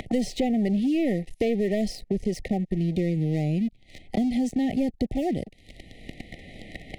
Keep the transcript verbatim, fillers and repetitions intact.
This gentleman here favored us with his company during the rain, and has not yet departed.